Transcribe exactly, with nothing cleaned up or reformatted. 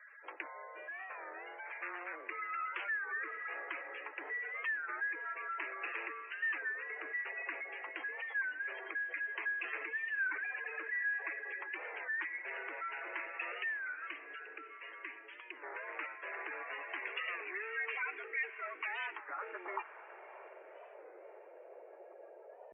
Got to be